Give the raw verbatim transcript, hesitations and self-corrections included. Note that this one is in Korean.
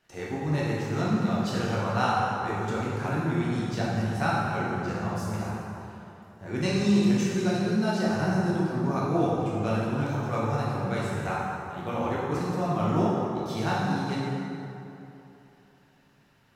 대부분의 대출은 연체를 하거나 외부적인 다른 요인이 있지 않는 이상 별 문제는 없습니다. 은행이 대출 기간이 끝나지 않았는데도 불구하고 중간에 돈을 갚으라고 하는 경우가 있습니다. 이걸 어렵고 생소한 말로 기한 이익의